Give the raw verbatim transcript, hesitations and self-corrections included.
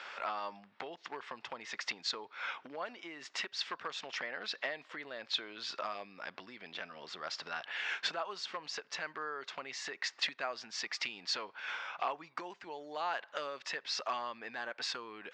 Um, both were from twenty sixteen. So one is tips for personal trainers and freelancers, um, I believe in general is the rest of that. So that was from September twenty-sixth, two thousand sixteen. So uh, we go through a lot of tips um, in that episode